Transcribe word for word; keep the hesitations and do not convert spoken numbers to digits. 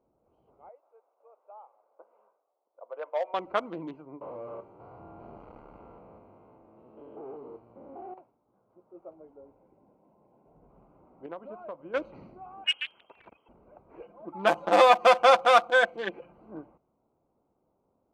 Schreitet zur Tat. Aber der Baumann kann wenigstens. Das haben wir gleich. Wen habe ich jetzt verwirrt? Nein!